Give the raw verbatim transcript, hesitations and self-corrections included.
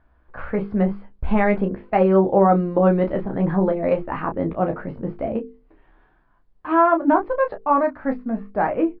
Christmas parenting fail or a moment of something hilarious that happened on a Christmas day? Um, not so much on a Christmas day,